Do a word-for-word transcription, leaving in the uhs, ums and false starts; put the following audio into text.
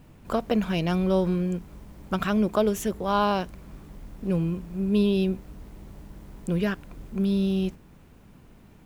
ก็เป็นหอยนางรมบางครั้งหนูก็รู้สึกว่าหนูมีหนูอยากมี